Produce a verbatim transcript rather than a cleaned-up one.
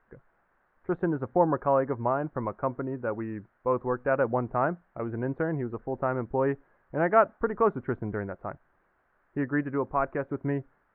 Go. Tristan is a former colleague of mine from a company that we both worked at at one time. I was an intern, he was a full-time employee, and I got pretty close with Tristan during that time. He agreed to do a podcast with me,